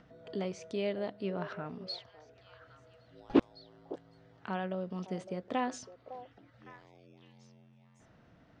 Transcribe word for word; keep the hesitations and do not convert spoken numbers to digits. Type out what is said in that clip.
la izquierda y bajamos. Ahora lo vemos desde atrás.